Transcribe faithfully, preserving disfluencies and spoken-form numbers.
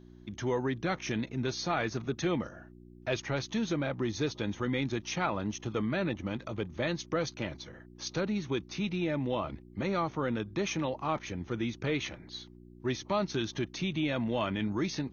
to a reduction in the size of the tumor, as trastuzumab resistance remains a challenge to the management of advanced breast cancer. Studies with T D M one may offer an additional option for these patients. Responses to T D M one in recent